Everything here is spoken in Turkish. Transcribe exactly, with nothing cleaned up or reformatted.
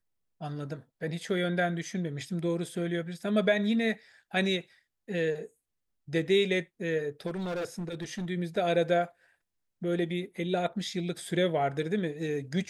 Anladım. Ben hiç o yönden düşünmemiştim. Doğru söyleyebilirsin ama ben yine hani e, dede ile e, torun arasında düşündüğümüzde arada böyle bir elli altmış yıllık süre vardır, değil mi? E, güç